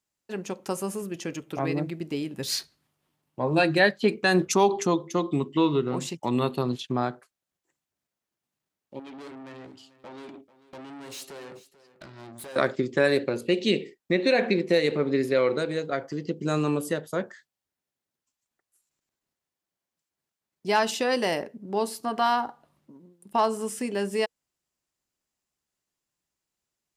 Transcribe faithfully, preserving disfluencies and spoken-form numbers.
Çok tasasız bir çocuktur, benim Vallahi. gibi değildir. Vallahi gerçekten çok, çok, çok mutlu O olurum şekilde. onunla tanışmak. Onu görmek, onun onunla, işte, eee, güzel aktiviteler yaparız. Peki, ne tür aktivite yapabiliriz ya orada? Biraz aktivite planlaması yapsak? Ya, şöyle, Bosna'da fazlasıyla ziya